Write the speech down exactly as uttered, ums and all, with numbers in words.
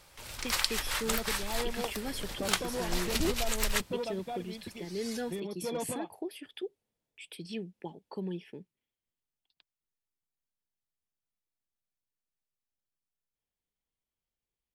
perfection, et que tu vois surtout quand ils sont amis et qu'ils reproduisent tous la même danse et qu'ils sont synchro surtout, tu te dis waouh, comment ils font.